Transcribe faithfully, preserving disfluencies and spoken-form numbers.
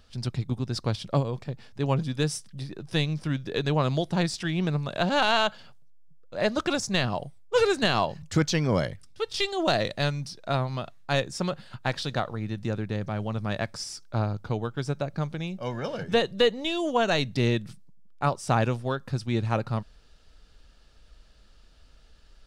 Okay, Google this question. Oh, okay. They want to do this thing through, and they want a multi-stream, and I'm like, ah. And look at us now. Look at us now. Twitching away. Twitching away. And um, I some I actually got raided the other day by one of my ex uh, coworkers at that company. Oh, really? That that knew what I did outside of work because we had had a conversation.